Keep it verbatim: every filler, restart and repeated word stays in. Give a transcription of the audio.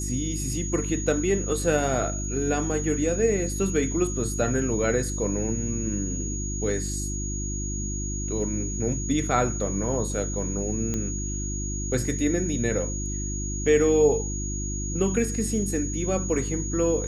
Sí, sí, sí, porque también, o sea, la mayoría de estos vehículos pues están en lugares con un, pues, un, un P I B alto, ¿no? O sea, con un, pues que tienen dinero. Pero, ¿no crees que se incentiva, por ejemplo,